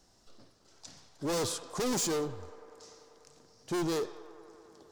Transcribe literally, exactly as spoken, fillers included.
was crucial to the